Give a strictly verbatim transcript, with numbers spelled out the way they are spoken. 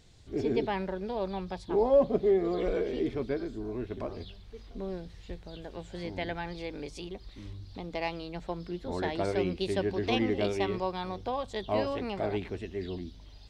C'était pas un rondeau, non, pas ça. Oh, euh, ils chantaient toujours, je sais pas. Bon, je sais pas, on faisait tellement les imbéciles. Maintenant, ils ne font plus tout ça. Ils sont qui se poutent, ils s'en vont en auto, se tournent. Ah, Carico, c'était joli.